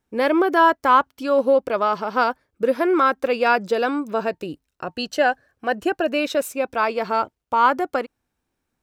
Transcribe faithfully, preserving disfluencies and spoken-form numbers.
नर्मदा ताप्त्योः प्रवाहः बृहन्मात्रया जलं वहति, अपि च मध्यप्रदेशस्य प्रायः पादपरि